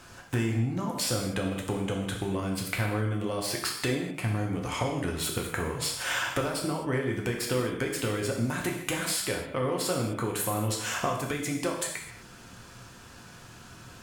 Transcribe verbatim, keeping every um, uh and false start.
The not-so-indomitable indomitable Lions of Cameroon in the last sixteen. Cameroon were the holders, of course. But that's not really the big story. The big story is that Madagascar are also in the quarterfinals after beating Doctor